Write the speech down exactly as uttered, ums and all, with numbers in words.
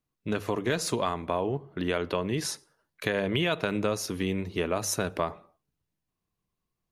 Ne forgesu ambaŭ, li aldonis, ke mi atendas vin je la sepa.